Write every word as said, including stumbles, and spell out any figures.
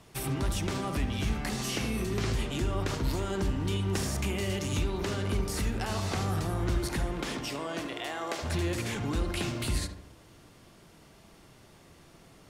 Much more than you can chew. You're running scared, you'll run into our arms. Come join our clique, we'll keep you